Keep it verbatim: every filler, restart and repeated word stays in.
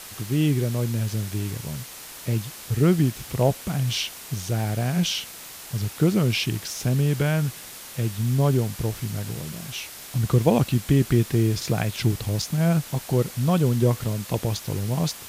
Végre nagy nehezen vége van. Egy rövid, frappáns zárás az a közönség szemében egy nagyon profi megoldás. Amikor valaki pé pé té slideshow-t használ, akkor nagyon gyakran tapasztalom azt,